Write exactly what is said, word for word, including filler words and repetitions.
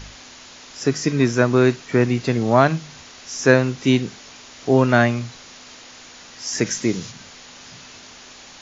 sixteen December twenty twenty-one, seventeen oh nine sixteen.